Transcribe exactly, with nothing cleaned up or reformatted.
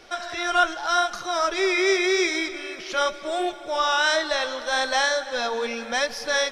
آخر الآخرين شفوق على الغلابة والمساكين.